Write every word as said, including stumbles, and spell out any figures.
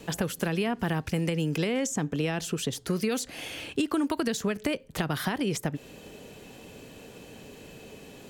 hasta Australia para aprender inglés, ampliar sus estudios y, con un poco de suerte, trabajar y establecer